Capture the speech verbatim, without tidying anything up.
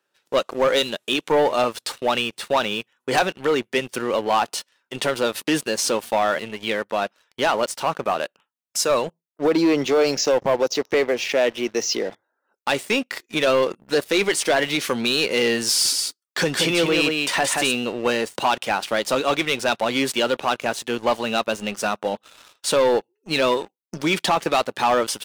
Look, we're in April of twenty twenty. We haven't really been through a lot in terms of business so far in the year, but yeah, let's talk about it. So, what are you enjoying so far? What's your favorite strategy this year? I think, you know, the favorite strategy for me is continually, continually testing test- with podcasts, right? So I'll, I'll give you an example. I'll use the other podcast to do Leveling Up as an example. So, you know, we've talked about the power of